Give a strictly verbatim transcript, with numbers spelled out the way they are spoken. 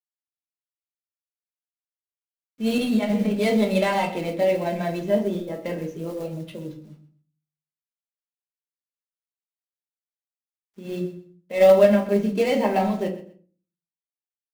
Sí, ya si te quieres venir a Querétaro igual me avisas y ya te recibo con mucho gusto. Sí, pero bueno, pues si quieres hablamos de